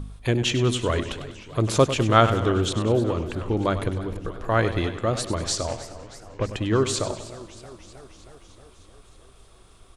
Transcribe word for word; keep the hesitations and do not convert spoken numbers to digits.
And she was right. On such a matter there is no one to whom I can with propriety address myself, but to yourself.